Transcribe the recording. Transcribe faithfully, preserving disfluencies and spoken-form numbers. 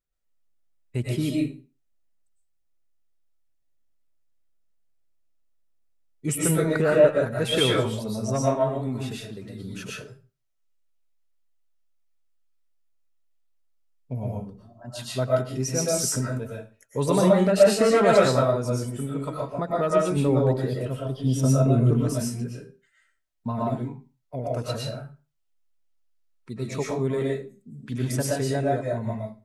Peki üstümdeki kıyafetlerde şey olsun mesela zamana uygun bir şekilde giyinmiş olayım. Oo, ben çıplak gittiysem sıkıntı. O zaman ilk başta şeyle başlamak lazım. Üstümü kapatmak lazım. Şimdi oradaki etraftaki insanlar öldürmesin sizi. Malum orta çağ. Bir de çok böyle bilimsel şeyler yapmam.